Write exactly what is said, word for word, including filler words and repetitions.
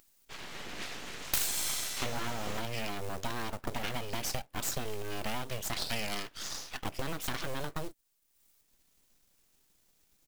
والله والله موضوع ركوب العجل ده شيء اصلا رياضي وصحي. اصل انا بصراحه ان انا كنت